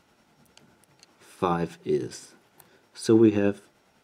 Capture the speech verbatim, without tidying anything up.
five is. So we have